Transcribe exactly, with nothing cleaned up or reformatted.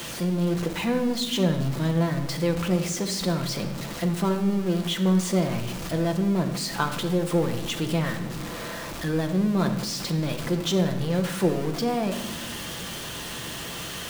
They made the perilous journey by land to their place of starting and finally reached Marseille eleven months after their voyage began. Eleven months to make a journey of four days.